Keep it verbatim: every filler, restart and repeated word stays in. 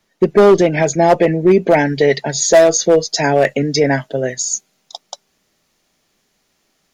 The building has now been rebranded as Salesforce Tower Indianapolis.